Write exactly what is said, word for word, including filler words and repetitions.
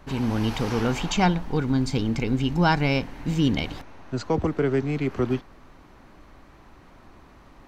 Din monitorul oficial, urmând să intre în vigoare vineri. În scopul prevenirii producerii